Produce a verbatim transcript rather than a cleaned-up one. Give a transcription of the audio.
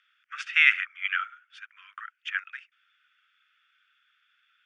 Must hear him, you know, said Margaret gently.